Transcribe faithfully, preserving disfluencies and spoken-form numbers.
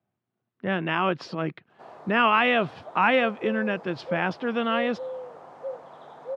Yeah, now it's like, now I have I have internet that's faster than I S.